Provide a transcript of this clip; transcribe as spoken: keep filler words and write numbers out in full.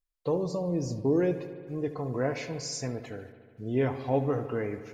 Towson is buried in the Congressional Cemetery, near Hoover Grave.